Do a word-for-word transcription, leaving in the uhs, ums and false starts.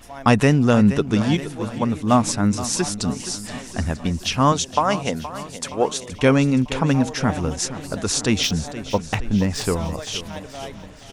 I then learned that the youth was one of Larsan's assistants and had been charged by him to watch the going and coming of travellers at the station of Epinay-sur-Orge.